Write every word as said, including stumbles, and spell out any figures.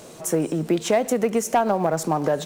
И печати Дагестана Умар Осман Гаджи.